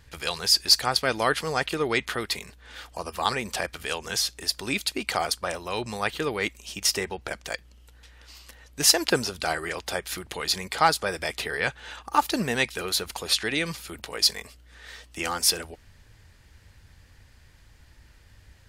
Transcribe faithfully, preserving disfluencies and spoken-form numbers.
of illness is caused by a large molecular weight protein, while the vomiting type of illness is believed to be caused by a low molecular weight heat-stable peptide. The symptoms of diarrheal-type food poisoning caused by the bacteria often mimic those of Clostridium food poisoning. The onset of